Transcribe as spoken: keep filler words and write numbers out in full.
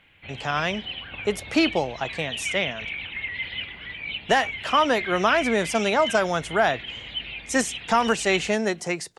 kind. It's people I can't stand. That comic reminds me of something else I once read. It's this conversation that takes